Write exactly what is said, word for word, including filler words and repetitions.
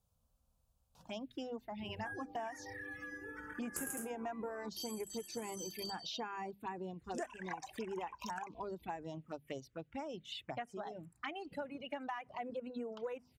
Thank you for hanging out with us. You too can be a member. Send your picture in if you're not shy. five a m club at K M A X T V dot com or the five a m club Facebook page. Back Guess to what? You. I need Cody to come back. I'm giving you way